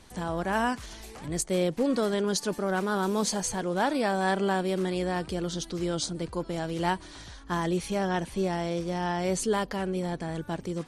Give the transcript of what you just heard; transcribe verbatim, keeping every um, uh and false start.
Hasta ahora, en este punto de nuestro programa, vamos a saludar y a dar la bienvenida aquí a los estudios de COPE Ávila a Alicia García. Ella es la candidata del Partido